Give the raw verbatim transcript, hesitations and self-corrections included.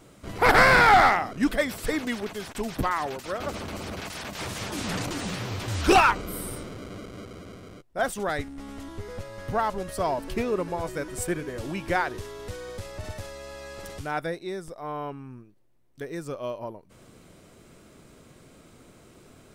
Ha-ha! You can't see me with this two power, bro. Guts! That's right. Problem solved. Kill the monster at the Citadel. We got it. Now there is um there is a uh, hold on.